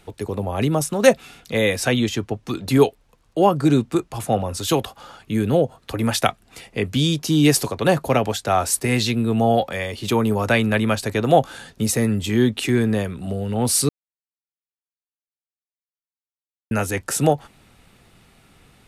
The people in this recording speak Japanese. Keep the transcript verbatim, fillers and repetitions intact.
っていうこともありますので、えー、最優秀ポップデュオオアグループパフォーマンス賞というのを取りました。えー、ビーティーエス とかとねコラボしたステージングも、えー、非常に話題になりましたけども、にせんじゅうきゅうねんものすごいナゼックスも